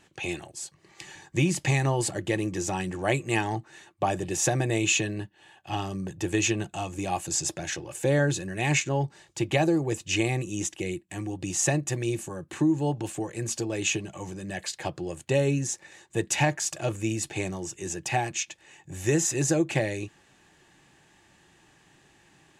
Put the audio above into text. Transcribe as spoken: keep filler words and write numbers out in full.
panels. These panels are getting designed right now by the Dissemination um, Division of the Office of Special Affairs International, together with Jan Eastgate, and will be sent to me for approval before installation over the next couple of days. The text of these panels is attached. This is okay.